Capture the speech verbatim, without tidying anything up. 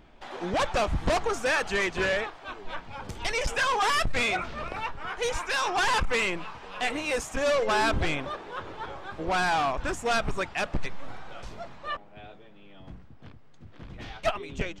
What the fuck was that, J J? And he's still laughing. He's still laughing. And he is still laughing. Wow, this laugh is like epic. I don't have any um. Got me, J J.